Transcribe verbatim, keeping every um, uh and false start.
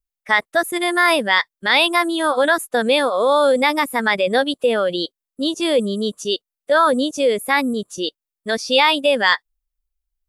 カットする前は、前髪を下ろすと目を覆う長さまで伸びており、にじゅうににち、同にじゅうさんにちの試合では、